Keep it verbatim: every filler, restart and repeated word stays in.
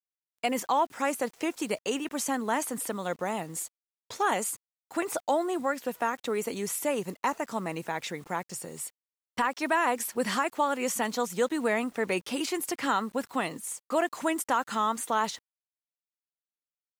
And is all priced at fifty to eighty percent less than similar brands. Plus, Quince only works with factories that use safe and ethical manufacturing practices. Pack your bags with high-quality essentials you'll be wearing for vacations to come with Quince. Go to quince dot com slash